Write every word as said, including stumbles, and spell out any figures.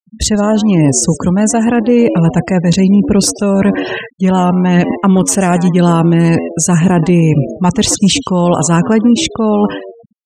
Převážně soukromé zahrady, ale také veřejný prostor. Děláme a moc rádi děláme zahrady mateřských škol a základních škol.